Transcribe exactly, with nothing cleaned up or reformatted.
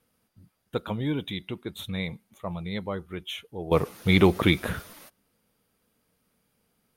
The community took its name from a nearby bridge over Meadow Creek.